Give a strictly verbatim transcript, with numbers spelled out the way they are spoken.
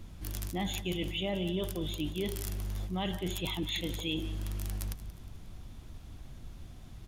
Насгьы рыбжьара иҟоу зегьы хәмаргас иҳамшазеи.